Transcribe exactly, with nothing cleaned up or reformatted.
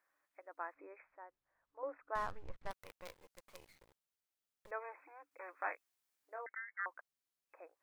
And Abaziah said, Most gladly accepted their invitation. No refute and right, no king.